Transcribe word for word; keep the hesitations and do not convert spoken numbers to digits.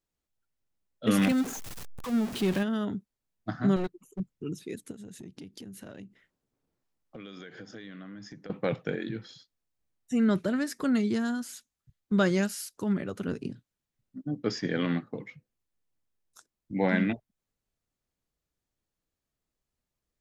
Es que no, como quiera, Ajá. no le gustan las fiestas, así que quién sabe. O los dejas ahí una mesita aparte de ellos. Si no, tal vez con ellas vayas a comer otro día. No, pues sí, a lo mejor. Bueno.